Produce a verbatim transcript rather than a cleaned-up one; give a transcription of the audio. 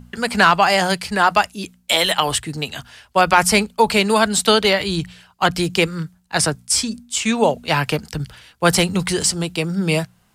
med knapper, og jeg havde knapper i alle afskygninger. Hvor jeg bare tænkte, okay, nu har den stået der i, og det er gennem, altså ti til tyve år, jeg har gemt dem. Hvor jeg tænkte, nu gider jeg simpelthen ikke gemme dem mere.